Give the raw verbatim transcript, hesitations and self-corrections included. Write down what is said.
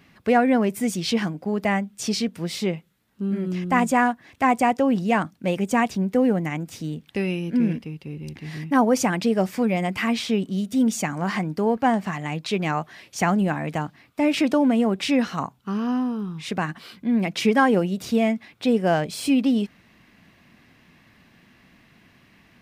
不要认为自己是很孤单，其实不是。嗯，大家大家都一样，每个家庭都有难题。对对对对对对。那我想这个妇人呢，她是一定想了很多办法来治疗小女儿的，但是都没有治好啊，是吧？嗯，直到有一天，这个叙利